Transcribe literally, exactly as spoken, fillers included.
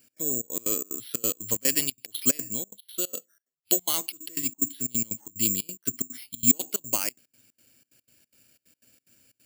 но, а, са въведени последно, са по-малки от тези, които са ни необходими, като йота байт